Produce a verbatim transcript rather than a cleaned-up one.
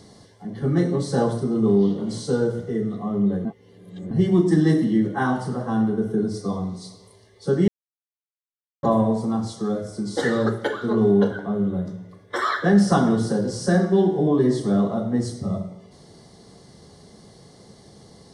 and commit yourselves to the Lord and serve him only. He will deliver you out of the hand of the Philistines. So the Baals and Ashtoreths and serve the Lord only. Then Samuel said, assemble all Israel at Mizpah.